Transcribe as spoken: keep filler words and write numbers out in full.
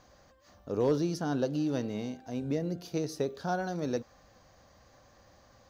रोज़ी सां लॻी वञे ऐं ॿियनि खे सेखारण में लॻी